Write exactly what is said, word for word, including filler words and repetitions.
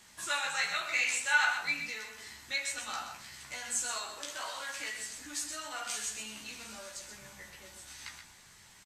So I was like, okay, stop, redo, mix them up. And so with the older kids who still love this game, even though it's for younger kids,